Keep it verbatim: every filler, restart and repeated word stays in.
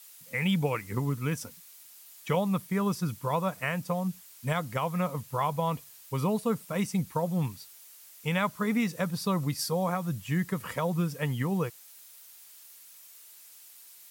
anybody who would listen. John the Fearless's brother Anton, now governor of Brabant, was also facing problems. In our previous episode, we saw how the Duke of Gelders and Jülich